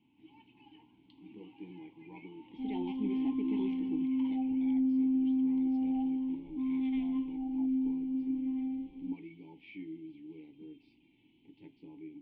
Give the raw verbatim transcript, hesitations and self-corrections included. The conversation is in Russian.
Сериал восьмидесятые, первый сезон.